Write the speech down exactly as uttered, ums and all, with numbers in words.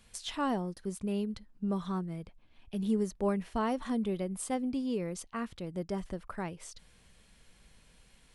This child was named Muhammad, and he was born five hundred seventy years after the death of Christ.